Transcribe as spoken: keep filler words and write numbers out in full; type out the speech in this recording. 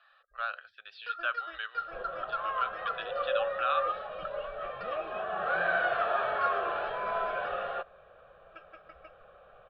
Voilà, c'est des sujets tabous, mais vous, vous, vous dites, voilà, vous mettez les pieds dans le plat.